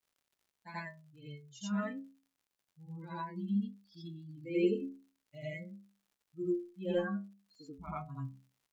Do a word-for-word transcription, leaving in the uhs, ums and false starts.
Tangenchan, Murali Kive, and Rupiah Suparman.